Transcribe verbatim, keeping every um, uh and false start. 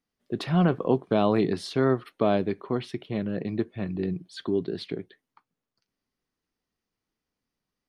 The Town of Oak Valley is served by the Corsicana Independent School District.